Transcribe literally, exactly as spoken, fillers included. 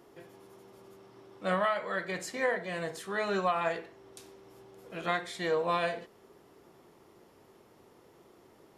Now right where it gets here again, it's really light. There's actually a light